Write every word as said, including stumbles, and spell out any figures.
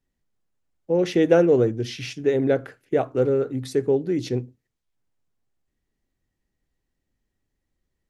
O şeyden dolayıdır. Şişli'de emlak fiyatları yüksek olduğu için